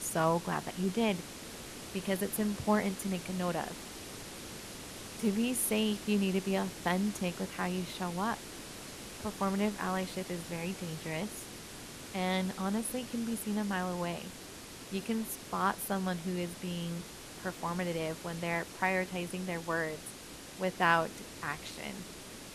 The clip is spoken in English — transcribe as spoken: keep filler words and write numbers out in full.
so glad that you did, because it's important to make a note of. To be safe, you need to be authentic with how you show up. Performative allyship is very dangerous and honestly can be seen a mile away. You can spot someone who is being performative when they're prioritizing their words without action.